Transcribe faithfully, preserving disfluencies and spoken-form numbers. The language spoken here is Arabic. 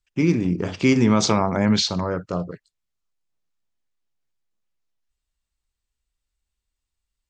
احكي لي احكي لي مثلا عن ايام الثانويه بتاعتك.